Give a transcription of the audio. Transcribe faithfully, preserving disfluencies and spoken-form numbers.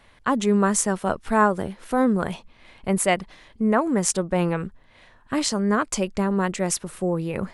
I drew myself up proudly, firmly, and said, "No, Mister Bingham, I shall not take down my dress before you.